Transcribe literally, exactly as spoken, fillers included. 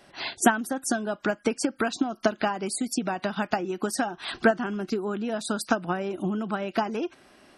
सांसदसँग प्रत्यक्ष प्रश्नोत्तर कार्यसूचीबाट हटाइएको छ। प्रधानमन्त्री ओली अस्वस्थ भए हुनुभएकाले